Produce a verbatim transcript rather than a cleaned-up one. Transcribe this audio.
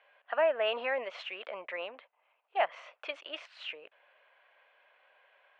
Have I lain here in the street and dreamed? Yes, 'tis East Street.